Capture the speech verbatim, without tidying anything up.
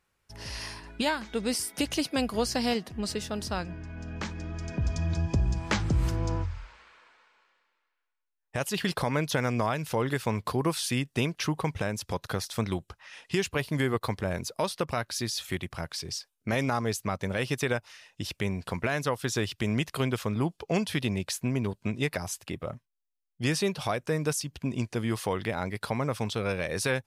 Ja, du bist wirklich mein großer Held, muss ich schon sagen. Herzlich willkommen zu einer neuen Folge von Code of C, dem True Compliance Podcast von Loop. Hier sprechen wir über Compliance aus der Praxis für die Praxis. Mein Name ist Martin Reichezeder, ich bin Compliance Officer, ich bin Mitgründer von Loop und für die nächsten Minuten Ihr Gastgeber. Wir sind heute in der siebten Interviewfolge angekommen auf unserer Reise